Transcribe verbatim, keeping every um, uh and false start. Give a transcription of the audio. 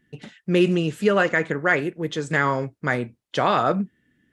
made me feel like I could write, which is now my job.